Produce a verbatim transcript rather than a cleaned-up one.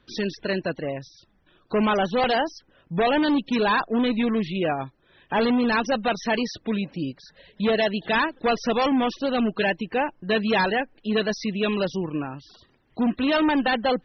cents trenta-tres. Com aleshores, volen aniquilar una ideologia, eliminar els adversaris polítics i eradicar qualsevol mostra democràtica de diàleg i de decidir amb les urnes. Complir el mandat del